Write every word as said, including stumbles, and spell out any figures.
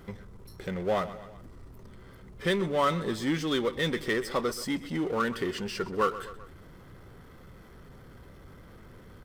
pin one. Pin one is usually what indicates how the C P U orientation should work.